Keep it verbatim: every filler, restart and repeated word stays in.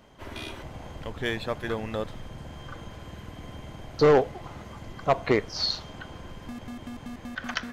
Okay, ich hab wieder hundert. So, ab geht's.